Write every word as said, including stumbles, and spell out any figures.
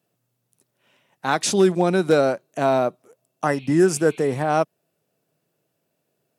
Actually, one of the uh, ideas that they have